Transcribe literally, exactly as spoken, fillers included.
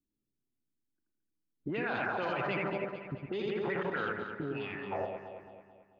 Yeah, so I think big picture,